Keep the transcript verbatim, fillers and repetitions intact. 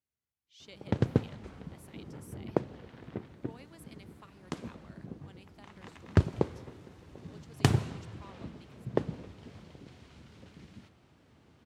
Shit hit the fan, as scientists say. Roy was in a fire tower when a thunderstorm hit, which was a huge problem because